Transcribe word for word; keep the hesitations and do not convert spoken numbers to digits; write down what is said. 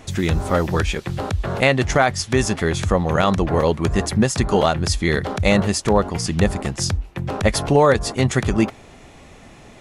Austrian fire worship, and attracts visitors from around the world with its mystical atmosphere and historical significance. Explore its intricately